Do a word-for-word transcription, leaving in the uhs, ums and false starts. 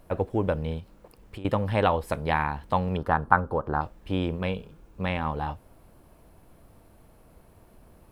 แล้วก็พูดแบบนี้พี่ต้องให้เราสัญญาต้องมีการตั้งกฎแล้วพี่ไม่ไม่เอาแล้ว